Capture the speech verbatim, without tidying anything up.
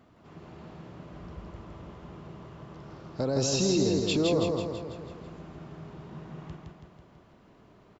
Россия, чё?